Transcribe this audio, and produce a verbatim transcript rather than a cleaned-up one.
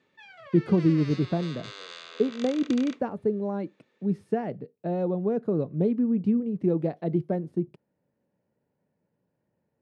because he was a defender. It maybe is that thing like we said uh, when Work goes up. Maybe we do need to go get a defensive